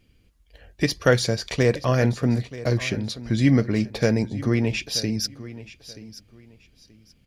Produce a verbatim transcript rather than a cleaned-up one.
This process cleared iron from the oceans, presumably turning greenish seas.